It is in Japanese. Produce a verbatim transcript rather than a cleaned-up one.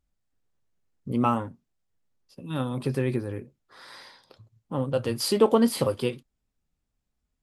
にまん。うん、削れる削れる。うん、だってシードコネクションがけ